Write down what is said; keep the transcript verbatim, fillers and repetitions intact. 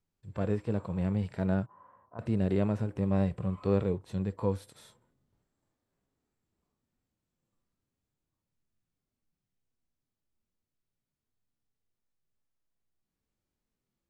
Me parece que la comida mexicana atinaría más al tema de pronto de reducción de costos.